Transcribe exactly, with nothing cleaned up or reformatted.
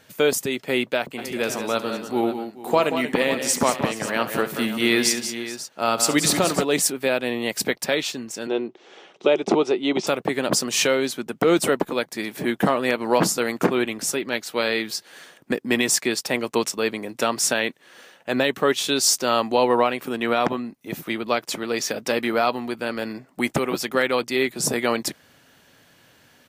First E P back in two thousand eleven. Well, quite a new band despite being around for a few years. Uh, so we just kind of released it without any expectations. And then later towards that year, we started picking up some shows with the Birds Rebel Collective, who currently have a roster including Sleep Makes Waves, Meniscus, Tangled Thoughts of Leaving, and Dumb Saint. And they approached us um, while we're writing for the new album if we would like to release our debut album with them. And we thought it was a great idea because they're going to